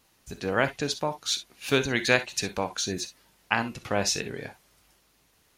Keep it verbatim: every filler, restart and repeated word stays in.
the director's box, further executive boxes, and the press area.